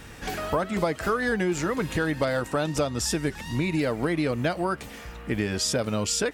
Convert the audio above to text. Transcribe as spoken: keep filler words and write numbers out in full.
Brought to you by Courier Newsroom and carried by our friends on the Civic Media Radio Network. It is seven oh six.